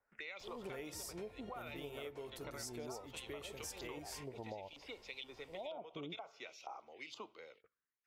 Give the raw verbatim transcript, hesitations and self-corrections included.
In place and being able to discuss each patient's case. Gracias, amo il super.